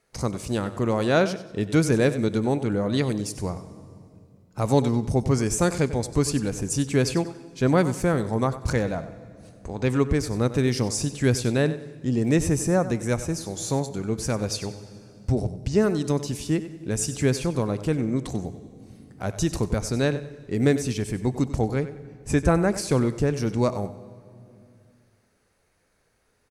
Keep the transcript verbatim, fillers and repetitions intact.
en train de finir un coloriage et deux élèves me demandent de leur lire une histoire. Avant de vous proposer cinq réponses possibles à cette situation, j'aimerais vous faire une remarque préalable. Pour développer son intelligence situationnelle, il est nécessaire d'exercer son sens de l'observation pour bien identifier la situation dans laquelle nous nous trouvons. À titre personnel, et même si j'ai fait beaucoup de progrès, c'est un axe sur lequel je dois en